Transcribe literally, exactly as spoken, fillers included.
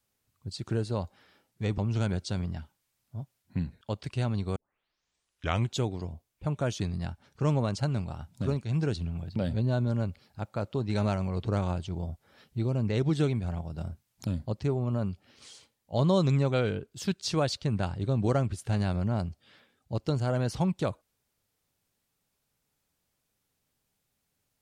그렇지. 그래서 왜 점수가 몇 점이냐, 어? 음. 어떻게 하면 이걸 양적으로 평가할 수 있느냐, 그런 것만 찾는 거야. 그러니까 네. 힘들어지는 거지. 네. 왜냐하면은 아까 또 네가 말한 걸로 돌아가가지고 이거는 내부적인 변화거든. 네. 어떻게 보면은 언어 능력을 수치화시킨다. 이건 뭐랑 비슷하냐면은 어떤 사람의 성격,